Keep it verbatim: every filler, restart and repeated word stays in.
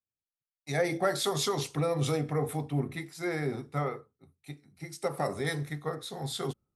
E aí, quais são os seus planos aí para o futuro? O que que você está, que, que que você está fazendo? Que, quais são os seus